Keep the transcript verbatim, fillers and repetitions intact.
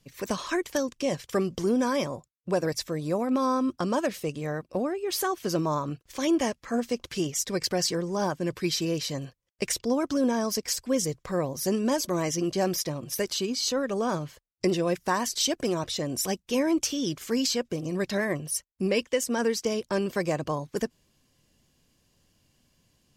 with a heartfelt gift from Blue Nile. Whether it's for your mom, a mother figure, or yourself as a mom, find that perfect piece to express your love and appreciation. Explore Blue Nile's exquisite pearls and mesmerizing gemstones that she's sure to love. Enjoy fast shipping options like guaranteed free shipping and returns. Make this Mother's Day unforgettable with a